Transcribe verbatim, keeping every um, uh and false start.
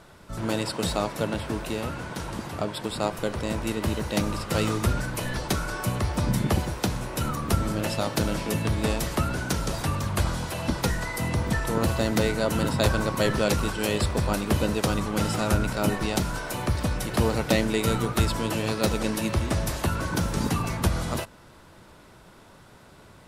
मैंने इसको साफ़ करना शुरू किया है। अब इसको साफ़ करते हैं, धीरे धीरे टैंक की सफाई होगी। मैंने साफ़ करना शुरू कर दिया है। थोड़ा सा टाइम लगेगा। अब मैंने साइफन का पाइप डाल के जो है इसको पानी को, गंदे पानी को मैंने सारा निकाल दिया। ये थोड़ा सा टाइम लगेगा क्योंकि इसमें जो है ज़्यादा गंदगी थी।